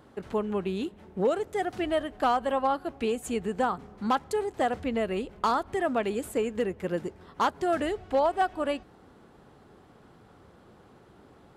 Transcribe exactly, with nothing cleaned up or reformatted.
பொன்முடி ஒரு தரப்பினருக்கு ஆதரவாக பேசியதுதான் மற்றொரு தரப்பினரை ஆத்திரமடைய செய்திருக்கிறது. அத்தோடு போதாக்குறை